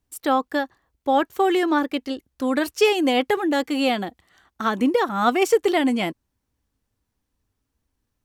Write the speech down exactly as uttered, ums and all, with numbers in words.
Stock portfolio മാർക്കറ്റിൽ തുടർച്ചയായി നേട്ടമുണ്ടാക്കുകയാണ്; അതിൻ്റെ ആവേശത്തിലാണ് ഞാൻ.